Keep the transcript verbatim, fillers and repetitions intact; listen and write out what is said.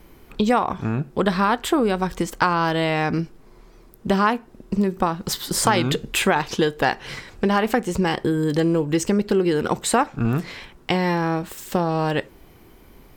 Ja, mm. och det här tror jag faktiskt är eh, det här, nu bara sidetrack mm. lite, men det här är faktiskt med i den nordiska mytologin också. Mm. Eh, för